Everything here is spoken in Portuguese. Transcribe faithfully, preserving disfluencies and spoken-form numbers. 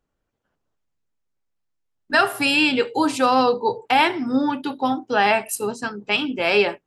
Meu filho, o jogo é muito complexo, você não tem ideia.